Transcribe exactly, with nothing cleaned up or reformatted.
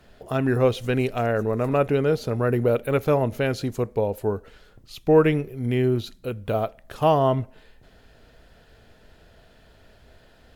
I'm your host, Vinny Iron. When I'm not doing this, I'm writing about N F L and fantasy football for sporting news dot com.